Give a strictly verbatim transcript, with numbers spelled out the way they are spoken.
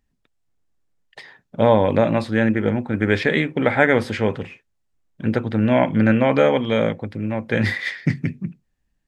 اه لا، انا اقصد يعني بيبقى ممكن بيبقى شقي كل حاجة بس شاطر. انت كنت من نوع من النوع ده ولا كنت من النوع التاني؟